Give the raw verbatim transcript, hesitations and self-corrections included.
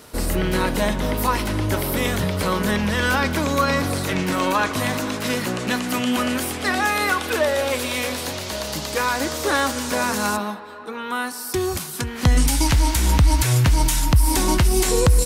And I can't fight the fear coming in like the waves. You know I can't hear nothing when the stereo plays. You got it found out, you're my symphony.